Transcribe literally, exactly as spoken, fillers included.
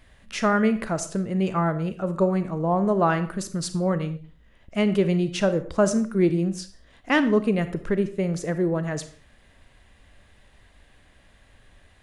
charming custom in the army of going along the line Christmas morning and giving each other pleasant greetings and looking at the pretty things everyone has